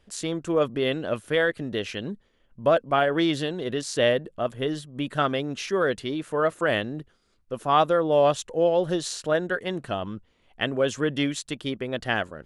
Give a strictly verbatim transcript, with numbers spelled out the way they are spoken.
seem to have been of fair condition, but by reason, it is said, of his becoming surety for a friend, the father lost all his slender income and was reduced to keeping a tavern.